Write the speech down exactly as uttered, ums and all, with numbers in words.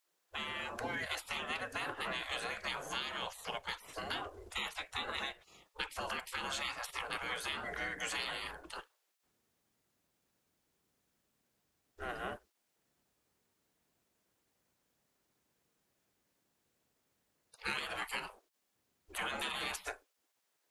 e, bu esteğleri de hani özellikle Vario sorup açısından gerçekten hani akılda güzel şey esteğleri güzel, güzel yaptı. Hı hı. Haydi bakalım. Gönder.